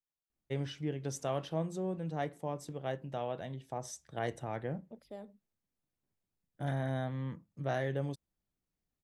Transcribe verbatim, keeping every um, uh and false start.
Extrem schwierig. Das dauert schon so. Den Teig vorzubereiten dauert eigentlich fast drei Tage. Okay. Ähm, weil da muss